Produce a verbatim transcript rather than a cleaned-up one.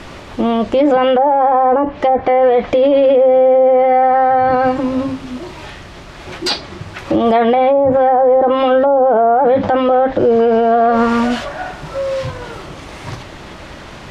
किसंदानक्कट Vetti Ganesh विरमुल्लो विट्टंबोट्टु